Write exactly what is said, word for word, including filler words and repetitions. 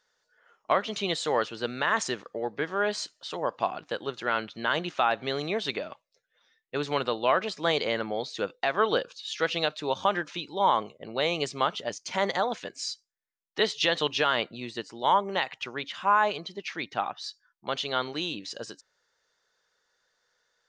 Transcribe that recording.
Argentinosaurus was a massive herbivorous sauropod that lived around ninety-five million years ago. It was one of the largest land animals to have ever lived, stretching up to one hundred feet long and weighing as much as ten elephants. This gentle giant used its long neck to reach high into the treetops, munching on leaves as it